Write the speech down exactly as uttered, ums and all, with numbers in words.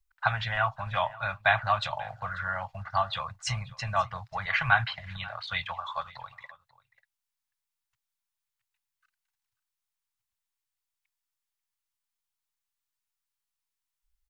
他们这边红酒，呃，白葡萄酒或者是红葡萄酒进进到德国也是蛮便宜的，所以就会喝的多一点。